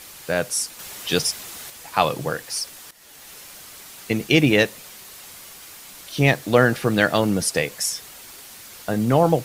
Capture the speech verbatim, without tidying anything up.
That's just how it works. An idiot can't learn from their own mistakes. A normal